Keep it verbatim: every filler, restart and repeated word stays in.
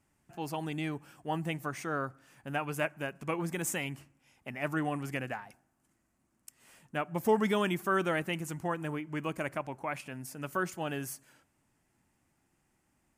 disciples only knew one thing for sure, and that was that, that the boat was going to sink and everyone was going to die. Now, before we go any further, I think it's important that we, we look at a couple questions. And the first one is,